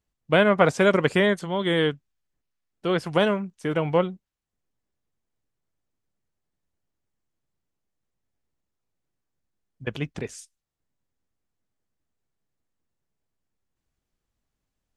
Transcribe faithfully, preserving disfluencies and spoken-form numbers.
Bueno, para hacer R P G, supongo que todo eso es bueno, si es Dragon Ball. De Play tres.